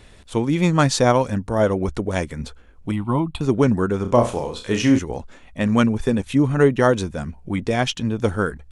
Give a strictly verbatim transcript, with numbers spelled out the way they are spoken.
So leaving my saddle and bridle with the wagons, we rode to the windward of the buffaloes, as usual, and when within a few hundred yards of them, we dashed into the herd.